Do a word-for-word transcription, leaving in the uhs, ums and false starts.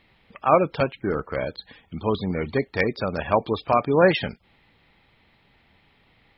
out-of-touch bureaucrats imposing their dictates on the helpless population.